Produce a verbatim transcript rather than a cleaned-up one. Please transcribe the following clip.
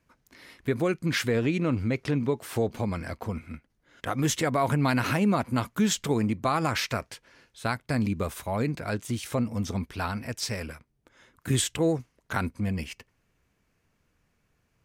Wir wollten Schwerin und Mecklenburg-Vorpommern erkunden. »Da müsst ihr aber auch in meine Heimat, nach Güstrow, in die Bala-Stadt«, sagt ein lieber Freund, als ich von unserem Plan erzähle. Güstrow kannten wir nicht.